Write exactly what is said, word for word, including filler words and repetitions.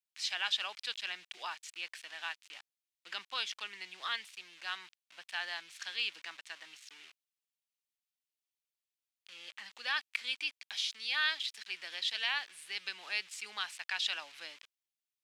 שאלה של האופציות שלהם תואץ, תהיה אקסלרציה. וגם פה יש כל מיני ניואנסים, גם בצד המסחרי וגם בצד המיסוי. הנקודה הקריטית השנייה שצריך להידרש אליה זה במועד סיום העסקה של העובד.